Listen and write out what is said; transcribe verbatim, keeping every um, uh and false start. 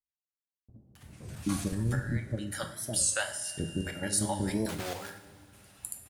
Bird become obsessed with resolving the war.